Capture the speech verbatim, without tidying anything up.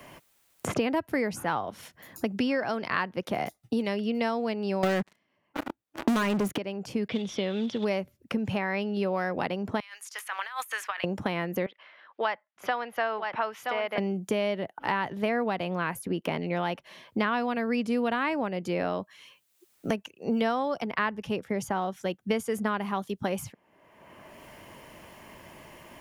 stand up for yourself. Like, be your own advocate. You know, you know when your mind is getting too consumed with comparing your wedding plans to someone else's wedding plans, or what so-and-so what posted so-and-so and did at their wedding last weekend. And you're like, now I want to redo what I want to do. Like, know and advocate for yourself. Like, this is not a healthy place for